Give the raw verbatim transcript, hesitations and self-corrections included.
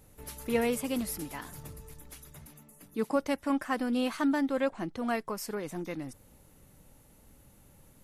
브이오에이 세계뉴스입니다. 육 호 태풍 카눈이 한반도를 관통할 것으로 예상되면서